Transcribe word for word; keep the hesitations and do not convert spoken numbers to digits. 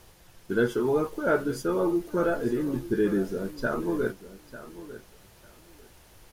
Birashoboka ko yadusaba gukora irindi perereza cyangwa ugatanga